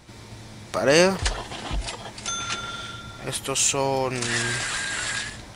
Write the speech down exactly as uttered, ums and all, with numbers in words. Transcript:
Pared. Estos son